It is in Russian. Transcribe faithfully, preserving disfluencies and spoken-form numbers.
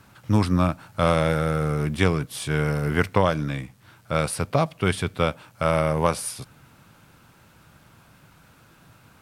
нужно э, делать э, виртуальный э, сетап, то есть это э, вас